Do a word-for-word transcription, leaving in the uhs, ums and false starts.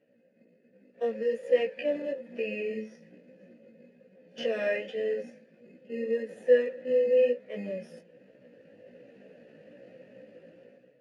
On the second of these charges, he was certainly innocent.